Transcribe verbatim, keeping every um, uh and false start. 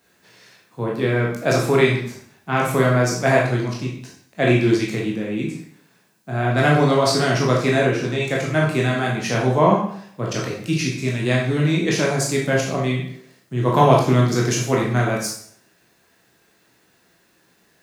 hogy ez a forint árfolyam, ez lehet, hogy most itt elidőzik egy ideig, de nem gondolom azt, hogy nagyon sokat kéne erősödni, inkább csak nem kéne menni sehova, vagy csak egy kicsit kéne gyengülni, és ehhez képest, ami mondjuk a kamatkülönbözet és a forint mellett